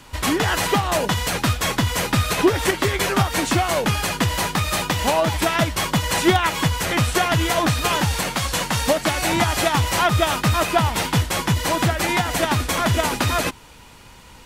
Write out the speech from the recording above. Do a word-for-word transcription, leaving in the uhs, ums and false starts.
Let's go! Christian King in the Rocky Show. Hold tight, Jack, inside the Osman. Hold tight the Aka, Aka, Aka. Hold tight the Aka, Aka, Aka.